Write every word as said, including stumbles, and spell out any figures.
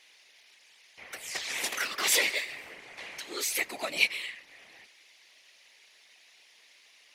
博士、どうしてここに。